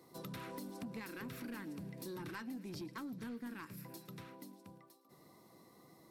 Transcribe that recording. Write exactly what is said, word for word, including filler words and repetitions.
Garraf RAN, la ràdio digital del Garraf.